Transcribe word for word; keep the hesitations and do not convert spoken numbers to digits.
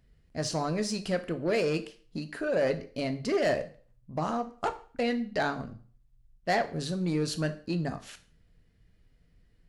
As long as he kept awake, he could, and did, bob up and down. That was amusement enough.